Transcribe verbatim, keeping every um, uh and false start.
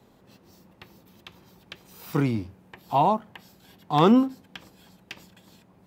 free or